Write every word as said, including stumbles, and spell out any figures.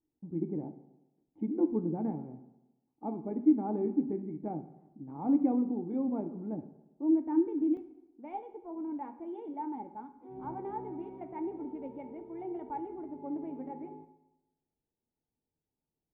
பிடிக்கிறா. சின்ன பொண்ணு தானே அவன். அவன் படித்து நாலு எழுத்து தெரிஞ்சுக்கிட்டா நாளைக்கு அவளுக்கு உபயோகமாக இருக்கும்ல. உங்கள் தம்பி திலீப் வேலைக்கு போகணுன்ற அக்கறையே இல்லாமல் இருக்கான். அவனாவது வீட்டில் தண்ணி பிடிச்சி வைக்கிறது, பிள்ளைங்களை பள்ளிக்கூடத்துக்கு கொண்டு போய் விடுறது,